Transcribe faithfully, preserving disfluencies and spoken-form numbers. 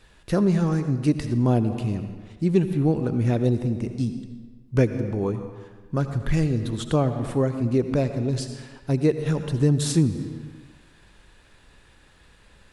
Tell me how I can get to the mining camp, even if you won't let me have anything to eat, begged the boy. My companions will starve before I can get back unless I get help to them soon.